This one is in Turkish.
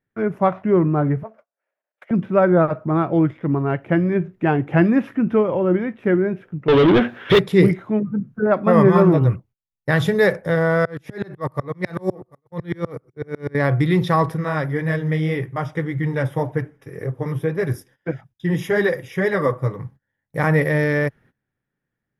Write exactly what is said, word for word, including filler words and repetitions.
Böyle farklı yorumlar yapıp sıkıntılar yaratmana, oluşturmana, kendine yani kendine sıkıntı olabilir, çevrenin sıkıntı olabilir. Bu Peki. iki konuda bir şey yapman Tamam neden olur? anladım. Yani şimdi e, şöyle bakalım. Yani o konuyu e, yani bilinçaltına yönelmeyi başka bir günde sohbet e, konusu ederiz. Şimdi şöyle şöyle bakalım. Yani e,